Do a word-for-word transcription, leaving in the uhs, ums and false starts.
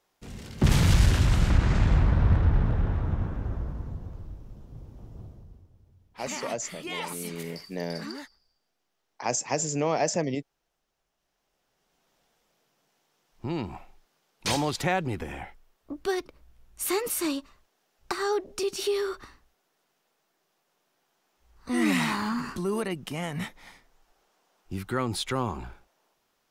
حاسه اسهل يعني احنا حاسس حاسس ان هو اسهل من يوتيوب. Hmm. Almost had me there. But, Sensei, how did you... Blew it again. You've grown strong.